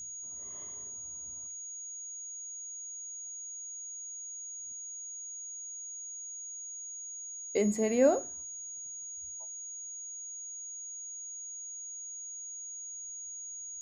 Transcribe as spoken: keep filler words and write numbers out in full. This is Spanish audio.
¿En serio?